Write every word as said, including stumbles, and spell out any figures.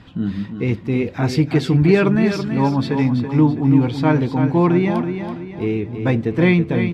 Este, así que es un viernes, lo vamos a hacer en Club Universal de Concordia, eh, veinte treinta,